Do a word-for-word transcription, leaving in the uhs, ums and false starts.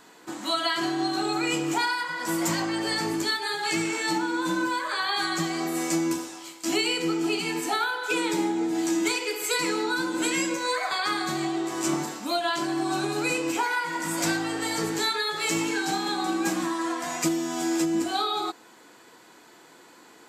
But I don't worry, 'cause everything's gonna be alright. People keep talking, they can say one thing right. But I don't worry, 'cause everything's gonna be alright.